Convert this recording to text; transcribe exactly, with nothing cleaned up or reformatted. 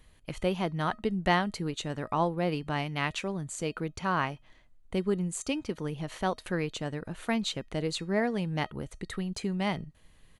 If they had not been bound to each other already by a natural and sacred tie, they would instinctively have felt for each other a friendship that is rarely met with between two men.